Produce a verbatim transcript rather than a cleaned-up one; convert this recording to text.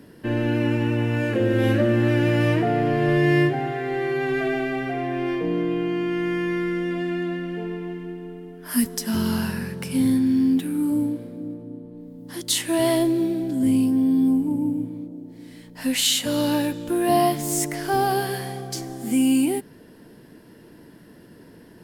A darkened room, a trembling womb, her sharp breath cut the